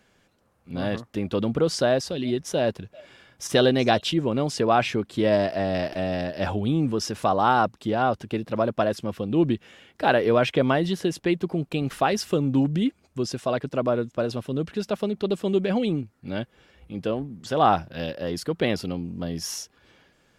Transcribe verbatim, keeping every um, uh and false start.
Né? Uhum. Tem todo um processo ali, etcétera. Se ela é negativa ou não, se eu acho que é, é, é, é ruim você falar porque ah, aquele trabalho parece uma fandub, cara, eu acho que é mais desrespeito com quem faz fandub você falar que o trabalho parece uma fandub, porque você está falando que toda fandub é ruim, né? Então, sei lá, é, é isso que eu penso, não, mas